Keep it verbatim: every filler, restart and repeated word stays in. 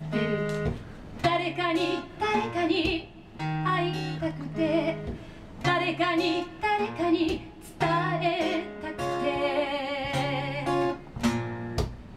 誰かに誰かに会いたくて、誰かに誰かに伝えたくて。